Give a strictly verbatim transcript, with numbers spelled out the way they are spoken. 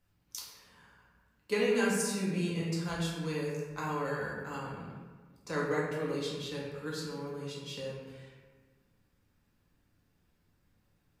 Getting us to be in touch with our um, direct relationship, personal relationship,